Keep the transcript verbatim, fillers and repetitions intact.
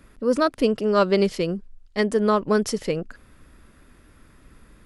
He was not thinking of anything, and did not want to think.